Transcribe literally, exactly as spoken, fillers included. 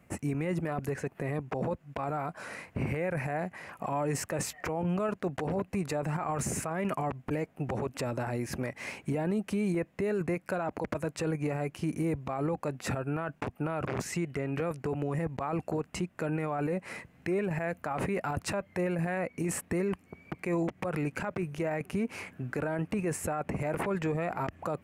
Image में आप देख सकते हैं बहुत बड़ा हेयर है और इसका स्ट्रॉन्गर तो बहुत ही ज़्यादा है और शाइन और ब्लैक बहुत ज़्यादा है इसमें। यानी कि ये तेल देखकर आपको पता चल गया है कि ये बालों का झड़ना, टूटना, रूसी, डैंड्रफ, दो मुँहे बाल को ठीक करने वाले तेल है। काफ़ी अच्छा तेल है। इस तेल के ऊपर लिखा भी गया है कि गारंटी के साथ हेयरफॉल जो है आपका